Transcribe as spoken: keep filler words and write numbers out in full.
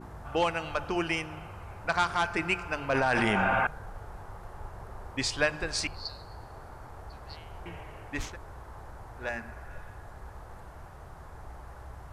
bonang matulin, nakakatinik ng malalim. This Lenten season, this land